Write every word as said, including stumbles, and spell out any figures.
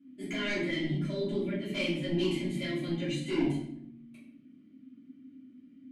The garden, he called over the fence and made himself understood.